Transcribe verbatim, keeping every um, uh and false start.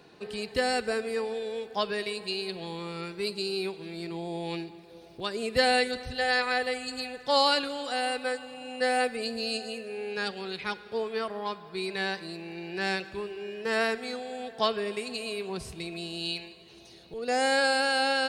الكتاب من قبله هم به يؤمنون وإذا يتلى عليهم قالوا آمنا به إنه الحق من ربنا إنا كنا من قبله مسلمين أولئك